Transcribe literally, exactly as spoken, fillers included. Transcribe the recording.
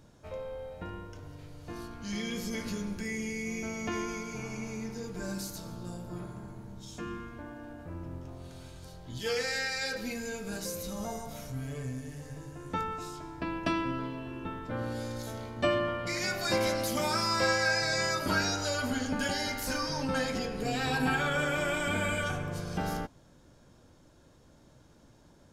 If we can be the best of lovers, yeah, be the best of friends. If we can try with every day to make it better.